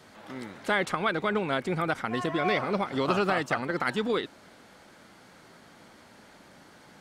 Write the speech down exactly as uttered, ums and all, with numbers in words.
嗯，在场外的观众呢，经常在喊着一些比较内行的话，有的是在讲这个打击部位。